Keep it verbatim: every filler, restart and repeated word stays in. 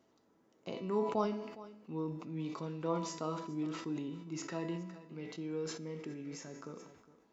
At no point will we condone stuff willfully discarding materials meant to be recycled.